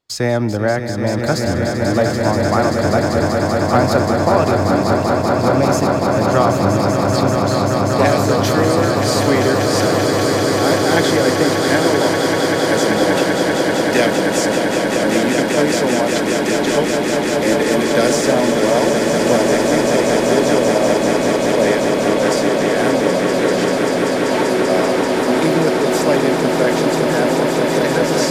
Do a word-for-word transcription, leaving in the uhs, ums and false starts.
Sam the Rack Man customer and lifelong vinyl collector finds out the quality of music what makes it a draw for consumers. That's a true, sweeter. I, actually, I think analog has a more depth. I mean, you can play so much with digital, and, and it does sound well, but I think take a digital and play it with the analog. Uh, even with the slight imperfections it has, it has a